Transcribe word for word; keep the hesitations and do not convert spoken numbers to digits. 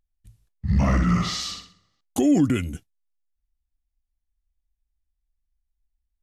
Midas. Golden.